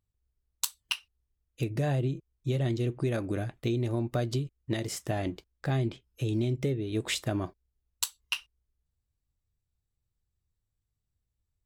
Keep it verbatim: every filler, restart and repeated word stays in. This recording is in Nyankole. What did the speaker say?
Egaari y'erangi erikwiragura teineho mpagi nari sitandi kandi eine entebe y'okushutamaho.